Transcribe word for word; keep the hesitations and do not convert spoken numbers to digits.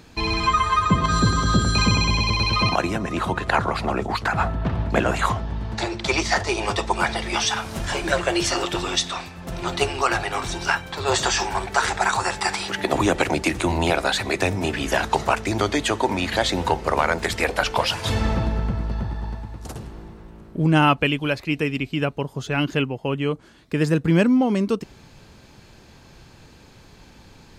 María me dijo que Carlos no le gustaba. Me lo dijo. Tranquilízate y no te pongas nerviosa. Jaime ha organizado todo esto. No tengo la menor duda. Todo esto es un montaje para joderte a ti. Pues que no voy a permitir que un mierda se meta en mi vida compartiendo techo con mi hija sin comprobar antes ciertas cosas. Una película escrita y dirigida por José Ángel Bojoyo, que desde el primer momento